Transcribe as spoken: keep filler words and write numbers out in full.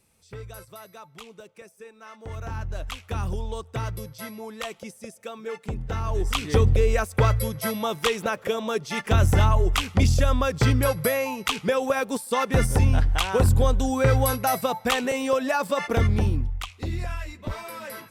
Chega as vagabunda, quer ser namorada. Carro lotado de mulher que cisca meu quintal. Joguei as quatro de uma vez na cama de casal. Me chama de meu bem, meu ego sobe assim. Pois quando eu andava a pé nem olhava pra mim. E aí, boy?